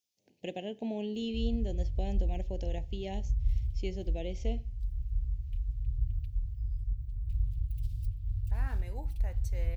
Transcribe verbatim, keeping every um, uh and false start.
preparar como un living donde se puedan tomar fotografías, si eso te parece. Ah, me gusta, che.